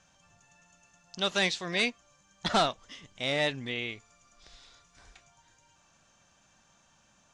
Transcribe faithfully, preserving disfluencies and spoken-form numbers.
No thanks for me. Oh, and me.